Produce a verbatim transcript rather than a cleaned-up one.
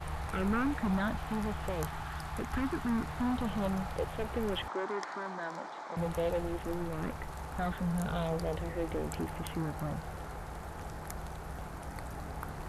A man could not see his face, but presently it seemed to him that something which glittered for a moment on the bed unusually white fell from her eyes onto her dainty fishy ribbon.